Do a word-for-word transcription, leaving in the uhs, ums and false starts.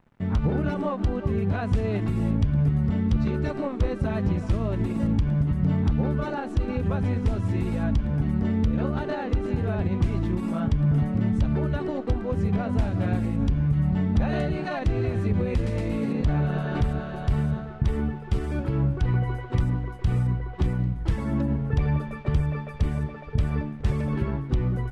akula mofuti gazeti uchite kumvesa chisoni akuvala silipa sizosiyana lero adalisirwa limbichuma sakuna kukumbusika zakale kale likatilisibwerera